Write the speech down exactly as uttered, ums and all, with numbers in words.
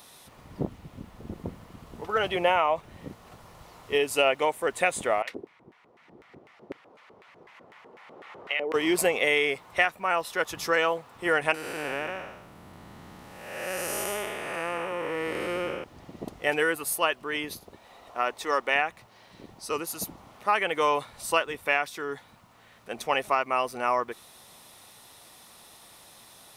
What we're going to do now is uh, go for a test drive. And we're using a half mile stretch of trail here in Henderson. And there is a slight breeze uh, to our back. So this is probably going to go slightly faster than twenty-five miles an hour.